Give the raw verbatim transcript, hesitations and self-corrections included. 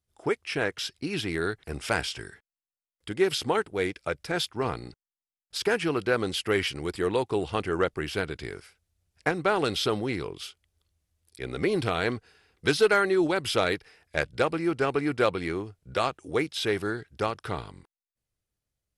Quick checks easier and faster. To give SmartWeight a test run, schedule a demonstration with your local Hunter representative and balance some wheels. In the meantime, visit our new website at w w w dot weight saver dot com.